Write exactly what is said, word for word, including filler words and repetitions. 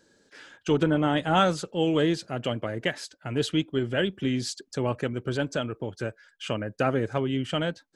Jordan and I, as always, are joined by a guest. And this week, we're very pleased to welcome the presenter and reporter, Sioned Dafydd. How are you, Sioned?